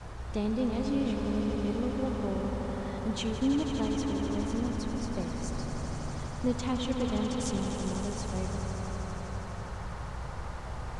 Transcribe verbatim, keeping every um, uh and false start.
Standing as usual in the middle of the hall and choosing the place where the resonance was best, Natasha began to sing her mother's favourite.